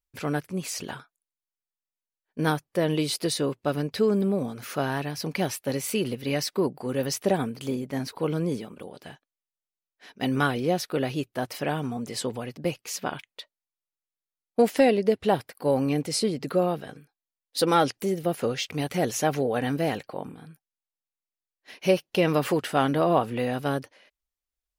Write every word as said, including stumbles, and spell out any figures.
från att gnissla. Natten lystes upp av en tunn månskära som kastade silvriga skuggor över Strandlidens koloniområde. Men Maja skulle ha hittat fram om det så varit becksvart. Hon följde plattgången till Sydgaven, som alltid var först med att hälsa våren välkommen. Häcken var fortfarande avlövad,